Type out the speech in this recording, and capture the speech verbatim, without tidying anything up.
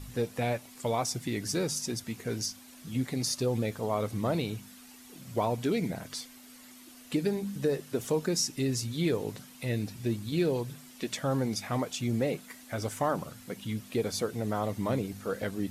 that that philosophy exists is because you can still make a lot of money while doing that. Given that the focus is yield, and the yield determines how much you make as a farmer, like you get a certain amount of money per every